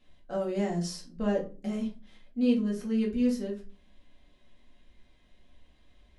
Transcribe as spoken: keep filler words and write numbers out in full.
Oh, yes, but, eh, needlessly abusive.